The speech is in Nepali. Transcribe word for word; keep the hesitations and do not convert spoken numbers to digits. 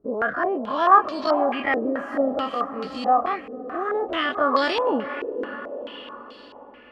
भर्खरै गलत उपयोगिता बिल शुल्कको फिर्ती रकम पुनः प्राप्त गरेँ नि।